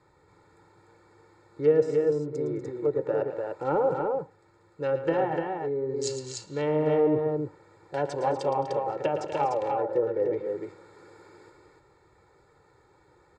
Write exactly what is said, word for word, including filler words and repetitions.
Yes, yes indeed. indeed. Look at that. that. Huh? Now that, that is, man, that's what I'm talking about. That's power right there, baby.